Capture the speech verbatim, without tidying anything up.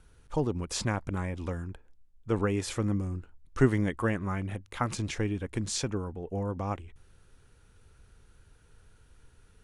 Told him what Snap and I had learned. The rays from the moon, proving that Grantline had concentrated a considerable ore body.